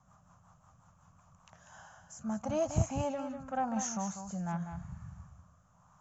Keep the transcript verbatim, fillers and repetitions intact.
смотреть фильм про мишустина